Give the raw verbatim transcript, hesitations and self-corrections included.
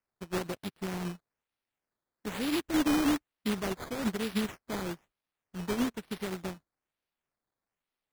вода океан. Жили пингвины небольшой дружной стаей в домиках изо льда.